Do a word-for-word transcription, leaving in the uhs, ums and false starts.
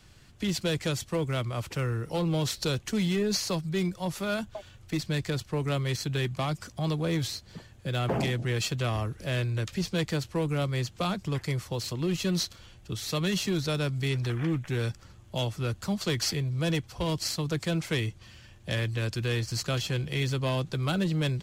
Peacemakers program. After almost uh, two years of being off air, Peacemakers program is today back on the waves. And I'm Gabriel Shadar. And the Peacemakers program is back looking for solutions to some issues that have been the root uh, of the conflicts in many parts of the country. And uh, today's discussion is about the management